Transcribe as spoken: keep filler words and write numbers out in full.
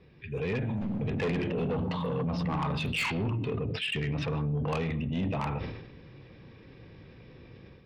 بداية، فبالتالي بتقبض مثلا على ست شهور تقدر تشتري مثلا موبايل جديد على